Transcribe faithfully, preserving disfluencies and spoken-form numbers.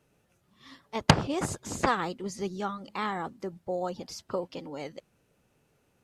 At his side was the young Arab the boy had spoken with.